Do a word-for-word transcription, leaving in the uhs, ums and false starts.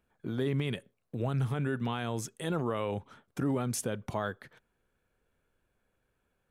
They mean it. one hundred miles in a row through Umstead Park.